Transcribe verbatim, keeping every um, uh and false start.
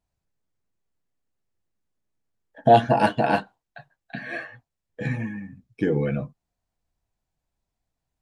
Qué bueno.